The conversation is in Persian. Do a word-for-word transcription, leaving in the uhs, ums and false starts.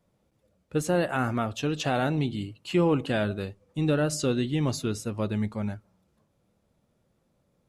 پسر احمق چرا چرند میگی؟ کی هول کرده؟ این داره از سادگی ما سوء استفاده میکنه.